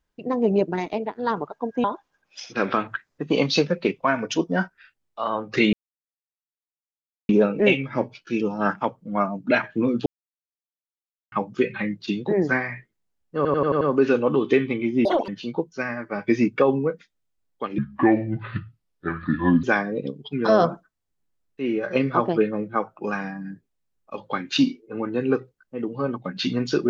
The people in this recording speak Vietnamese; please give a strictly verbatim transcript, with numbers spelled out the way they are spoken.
kỹ năng nghề nghiệp mà em đã làm ở các công ty đó. Dạ vâng, thế thì em xin phép kể qua một chút nhé. Ờ, thì ờ, Ừ, em học thì là học ờ, Đại học Nội vụ, Học viện Hành chính Quốc ừ, gia. Nhưng mà, nhưng mà bây giờ nó đổi tên thành cái gì Hành chính quốc gia và cái gì công ấy, quản lý công em thì hơi dài ấy, em cũng không nhớ lắm. ờ, Thì ờ, em học ok. về ngành học là ở quản trị nguồn nhân lực, hay đúng hơn là quản trị nhân sự.